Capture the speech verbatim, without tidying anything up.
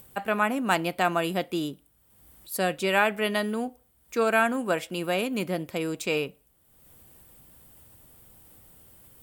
આ પ્રમાણે માન્યતા મળી હતી. સર જેરાર્ડ બ્રેનનનું ચોરાણું વર્ષની વયે નિધન થયું છે.